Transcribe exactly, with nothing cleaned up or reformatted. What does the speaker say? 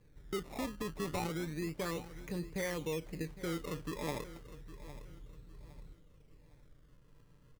It should be provided results comparable to the state of the art.